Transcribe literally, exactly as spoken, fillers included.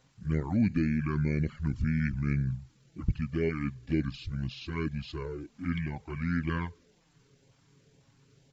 نعود إلى ما نحن فيه من ابتداء الدرس من السادسة إلا قليلا.